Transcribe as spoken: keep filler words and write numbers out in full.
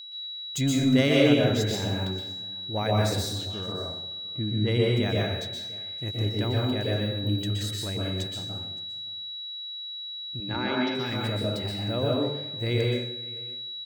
Do they understand why this is growing? Do they get it? If they don't get it, we need to explain it to them. Nine times out of ten, though, they